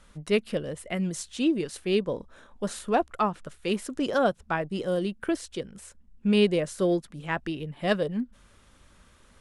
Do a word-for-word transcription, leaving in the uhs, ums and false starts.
ridiculous and mischievous fable was swept off the face of the earth by the early Christians. May their souls be happy in heaven.